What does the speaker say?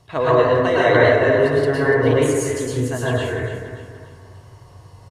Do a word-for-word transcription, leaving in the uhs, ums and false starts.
Pellet typewriters during the late sixteenth century.